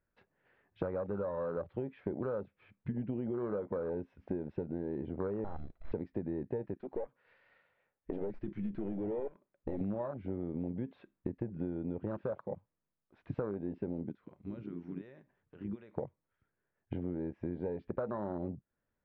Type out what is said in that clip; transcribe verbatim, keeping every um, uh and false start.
J'ai regardé leur, leur truc, je fais oula, c'est plus du tout rigolo là quoi. C'était, ça, je voyais, je savais que c'était des têtes et tout quoi. Et je voyais que c'était plus du tout rigolo. Et moi, je, mon but était de ne rien faire quoi. C'était ça, c'est mon but quoi. Moi, je voulais rigoler quoi. Je voulais, j'étais pas dans